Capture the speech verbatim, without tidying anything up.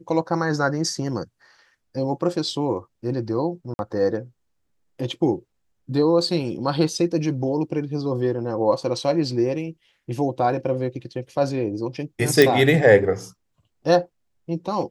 colocar mais nada em cima. É, o professor, ele deu uma matéria, é tipo, deu assim, uma receita de bolo para eles resolverem o negócio, era só eles lerem e voltarem para ver o que que tinha que fazer, eles não tinham que E pensar. seguirem regras. É, então,